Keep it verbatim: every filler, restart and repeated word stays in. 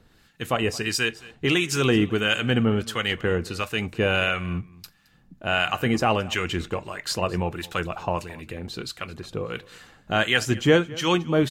In fact, yes, it's a, he leads the league with a, a minimum of twenty appearances. I think um, uh, I think it's Alan Judge who's got like slightly more, but he's played like hardly any games, so it's kind of distorted. Uh, he has the jo- joint most